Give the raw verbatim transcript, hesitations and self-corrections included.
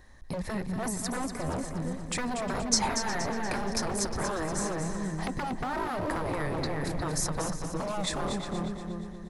In fact, Missus Wilkins, driven by terror, guilt, and surprise, had been borderline coherent, if noticeable, unusual.